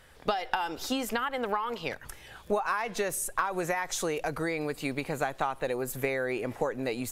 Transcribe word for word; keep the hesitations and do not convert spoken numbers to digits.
But um, he's not in the wrong here. Well, I just, I was actually agreeing with you because I thought that it was very important that you